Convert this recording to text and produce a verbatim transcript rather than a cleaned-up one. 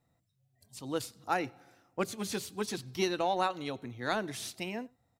So listen, I let's, let's just let's just get it all out in the open here. I understand